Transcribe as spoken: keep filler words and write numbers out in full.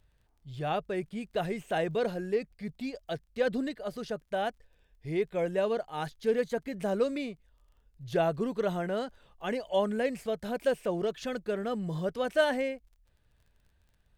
यापैकी काही सायबर हल्ले किती अत्याधुनिक असू शकतात हे कळल्यावर आश्चर्यचकित झालो मी. जागरूक राहणं आणि ऑनलाइन स्वतःचं संरक्षण करणं महत्त्वाचं आहे.